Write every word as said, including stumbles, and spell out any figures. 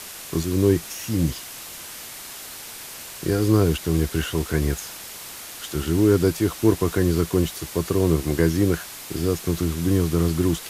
позывной «Синий». Я знаю, что мне пришел конец, что живу я до тех пор, пока не закончатся патроны в магазинах, заткнутых в гнезда разгрузки.